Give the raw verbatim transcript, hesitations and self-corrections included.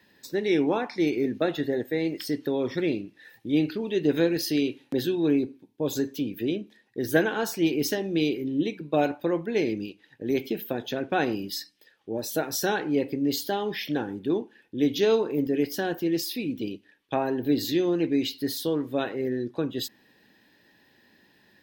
Snin waqt li l-budget ألفين وستة وعشرين jinkludi diversi miżuri pożittivi, iżda naqas li isemmi l-ikbar problemi li qed jiffaċċja l-pajjiż u staqsa jekk nistgħux ngħidu li ġew indirizzati l-isfidi bħal viżjoni biex tissolva l-konġestjoni.